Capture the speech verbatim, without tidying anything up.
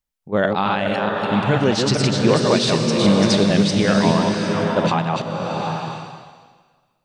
where I am privileged to take your questions and answer them here on the pod.